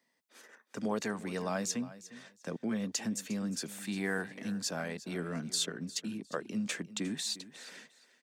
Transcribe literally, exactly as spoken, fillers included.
The more they're realizing that when intense feelings of fear, anxiety, or uncertainty are introduced,